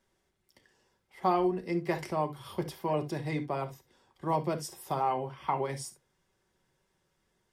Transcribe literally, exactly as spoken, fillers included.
Rhawn Ungellog Chwitffordd Deheubarth Roberts Thaw Hawys